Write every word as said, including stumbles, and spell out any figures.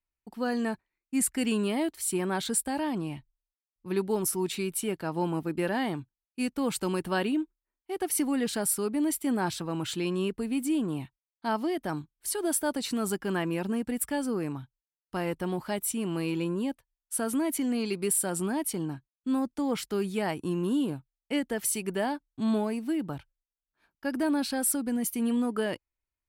буквально искореняют все наши старания. В любом случае, те, кого мы выбираем, и то, что мы творим, это всего лишь особенности нашего мышления и поведения, а в этом все достаточно закономерно и предсказуемо. Поэтому хотим мы или нет, сознательно или бессознательно, но то, что я имею, это всегда мой выбор. Когда наши особенности немного